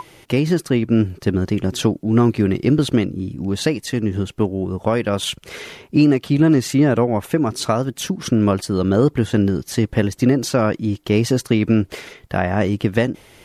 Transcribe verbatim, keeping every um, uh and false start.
Gazastriben, det meddeler to unavngivne embedsmænd i U S A til nyhedsbureauet Reuters. En af kilderne siger, at over femogtredive tusind måltider mad blev sendt ned til palæstinensere i Gazastriben. Der er ikke vand